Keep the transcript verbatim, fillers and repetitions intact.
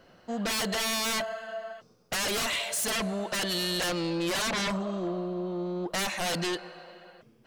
بَدًا أَيَحْسَبُ أَن لَّمْ يَرَهُ أَحَدٌ